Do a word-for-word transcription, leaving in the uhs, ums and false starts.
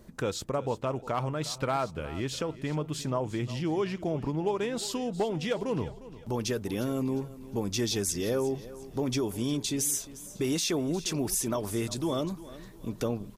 para botar o carro na estrada. Este é o tema do Sinal Verde de hoje com o Bruno Lourenço. Bom dia, Bruno. Bom dia, Adriano. Bom dia, Gesiel. Bom dia, ouvintes. Bem, este é o último Sinal Verde do ano, então